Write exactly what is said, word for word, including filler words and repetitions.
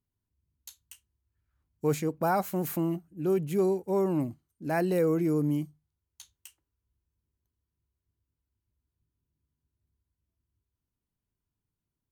Òṣùpá funfun lójú oòrùn lálẹ́ orí omi.